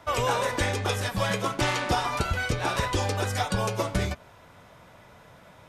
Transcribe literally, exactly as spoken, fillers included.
La de Tempa se fue con Tempa, la de Tumba escapó con Timba.